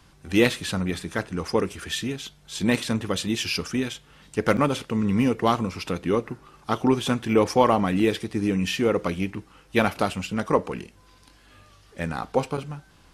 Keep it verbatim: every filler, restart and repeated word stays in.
διέσχισαν βιαστικά τη λεωφόρο Κηφισίας, συνέχισαν τη Βασιλίση Σοφίας και περνώντας από το μνημείο του άγνωστου στρατιώτου, ακολούθησαν τη λεωφόρο Αμαλίας και τη Διονυσίου Αεροπαγήτου για να φτάσουν στην Ακρόπολη. Ένα απόσπασμα